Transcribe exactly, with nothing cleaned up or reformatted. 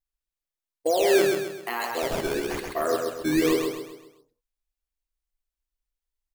All actors are real.